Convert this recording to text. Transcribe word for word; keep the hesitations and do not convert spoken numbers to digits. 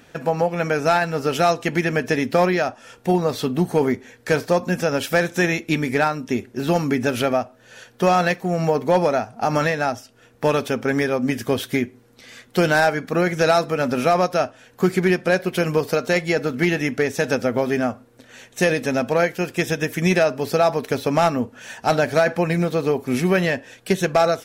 Pomogneme zajedno za žalke, бидеме територија полна со духови, крстотница на шверцери и мигранти, зомби држава. Тоа некому му одговора, ама не нас, порача премиерот Мицковски. Тој најави проект за разбој на државата, кој ќе биде преточен во стратегија до две илјади и педесета година. Целите на проектот ќе се дефинираат во соработка со МАНУ, а на крај по нивното заокружување ќе се барат